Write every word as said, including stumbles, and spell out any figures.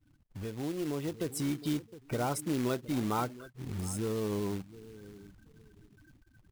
Ve vůni můžete cítit krásný mletý mak z